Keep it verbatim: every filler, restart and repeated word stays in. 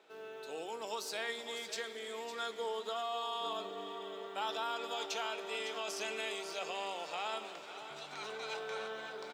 تو اون حسینی که میونه گودال بغل و کردی واسه نیزه ها هم